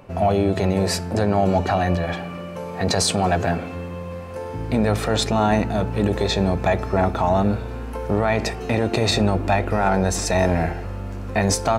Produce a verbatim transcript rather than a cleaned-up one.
Or you can use the normal calendar and just one of them. In the first line of educational background column, write educational background in the center and start